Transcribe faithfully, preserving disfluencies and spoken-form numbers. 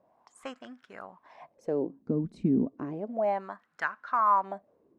to say thank you. So go to I am Wim dot com